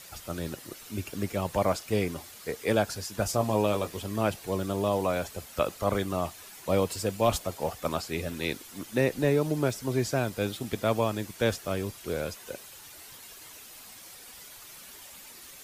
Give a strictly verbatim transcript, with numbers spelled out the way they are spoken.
niin mikä on paras keino? Eläksä sitä samalla lailla kuin se naispuolinen laulaja sitä tarinaa, vai oot se sen vastakohtana siihen, niin ne, ne ei ole mun mielestä semmosia sääntöjä, sun pitää vaan niinku testaa juttuja ja sitten